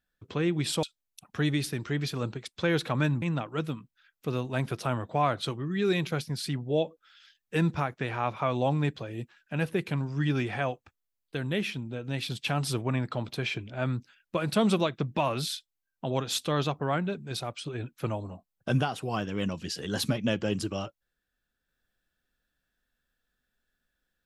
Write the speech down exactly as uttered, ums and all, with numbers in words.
play. We saw previously in previous Olympics, players come in in that rhythm for the length of time required. So it'll be really interesting to see what impact they have, how long they play, and if they can really help their nation, their nation's chances of winning the competition. Um, but in terms of like the buzz and what it stirs up around it, it's absolutely phenomenal. And that's why they're in, obviously. Let's make no bones about